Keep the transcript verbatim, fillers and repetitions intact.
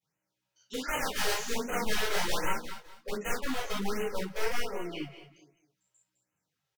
Hijo de Calación Romero de Alagá, contrajo matrimonio con Pedra Roñé.